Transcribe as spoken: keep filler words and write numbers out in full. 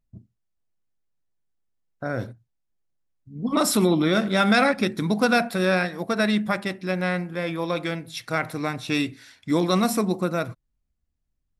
Evet. Bu nasıl oluyor? Ya merak ettim. Bu kadar e, o kadar iyi paketlenen ve yola gön çıkartılan şey yolda nasıl bu kadar?